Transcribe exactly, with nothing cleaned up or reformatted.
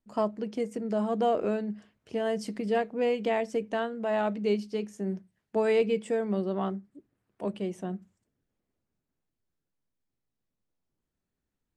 katlı kesim daha da ön plana çıkacak ve gerçekten bayağı bir değişeceksin. Boyaya geçiyorum o zaman. Okey sen.